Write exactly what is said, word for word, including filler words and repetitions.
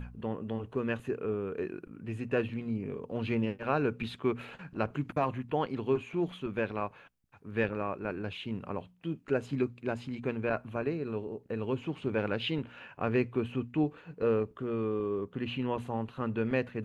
dans, dans le commerce euh, des États-Unis euh, en général, puisque la plupart du temps, ils ressourcent vers la, vers la, la, la Chine. Alors, toute la, silo- la Silicon Va- Valley, elle, elle ressource vers la Chine avec euh, ce taux euh, que, que les Chinois sont en train de mettre et